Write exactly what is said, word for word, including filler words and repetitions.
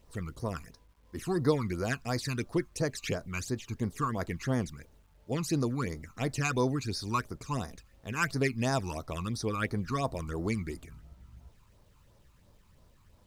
from the client. Before going to that, I send a quick text chat message to confirm I can transmit. Once in the wing, I tab over to select the client and activate Navlock on them so that I can drop on their wing beacon.